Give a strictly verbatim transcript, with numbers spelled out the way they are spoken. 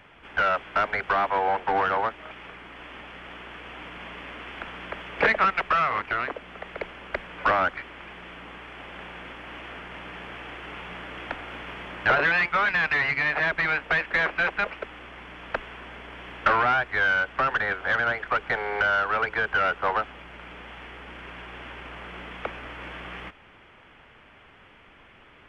Uh, Omni Bravo on board, over. Take on the Bravo, Charlie. Roger. How's everything going down there? You guys happy with spacecraft systems? Uh, Roger, affirmative. Everything's looking uh, really good to us, over.